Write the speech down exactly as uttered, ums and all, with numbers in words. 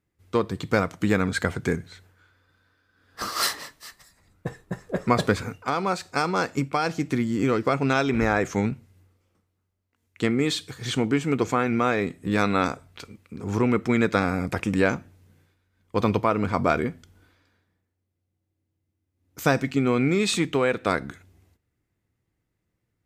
τότε εκεί πέρα που πηγαίναμε στις καφετέριες. Μας πέσανε. Άμα, άμα υπάρχει τριγύρω, υπάρχουν άλλοι με iPhone και εμείς χρησιμοποιήσουμε το Find My για να βρούμε που είναι τα, τα κλειδιά όταν το πάρουμε χαμπάρι, θα επικοινωνήσει το AirTag